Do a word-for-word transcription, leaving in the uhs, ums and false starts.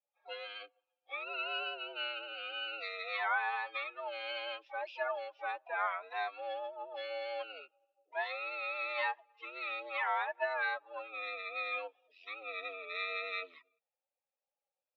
إني عامل فسوف تعلمون من يأتيه عذاب يخزيه